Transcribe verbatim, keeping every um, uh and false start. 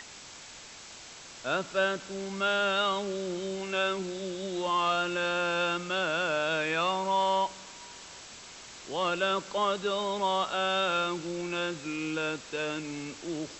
أفتمارونه على ما يرى ولقد رآه نزلة أخرى